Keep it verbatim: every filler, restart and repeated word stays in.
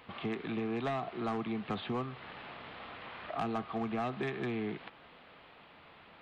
que le dé la, la orientación a la comunidad de, de,